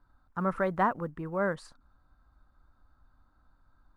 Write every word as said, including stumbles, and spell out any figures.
I'm afraid that would be worse.